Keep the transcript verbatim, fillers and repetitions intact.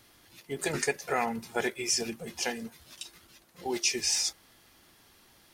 You can get around very easily by train, which is